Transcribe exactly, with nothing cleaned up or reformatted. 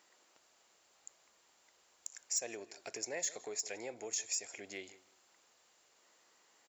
салют а ты знаешь в какой стране больше всех людей